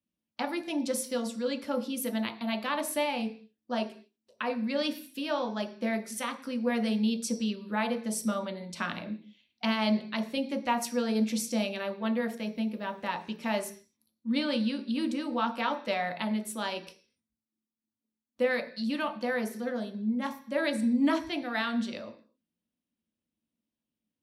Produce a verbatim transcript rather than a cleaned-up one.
everything just feels really cohesive. And I, and I gotta say, like, I really feel like they're exactly where they need to be right at this moment in time. And I think that that's really interesting. And I wonder if they think about that, because really you, you do walk out there and it's like, there, you don't, there is literally nothing, there is nothing around you